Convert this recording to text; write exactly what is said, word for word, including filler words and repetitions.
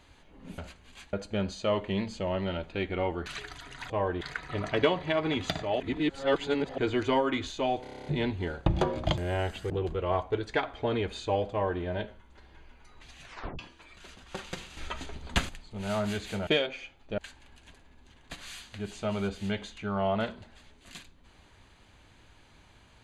That's been soaking, so I'm going to take it over. It's already, and I don't have any salt because there's already salt in here. Actually a little bit off, but it's got plenty of salt already in it. So now I'm just going to fish that, get some of this mixture on it.